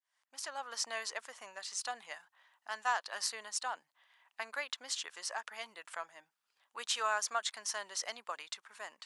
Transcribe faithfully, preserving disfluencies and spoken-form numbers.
Mister Lovelace knows everything that is done here, and that as soon as done, and great mischief is apprehended from him, which you are as much concerned as anybody to prevent.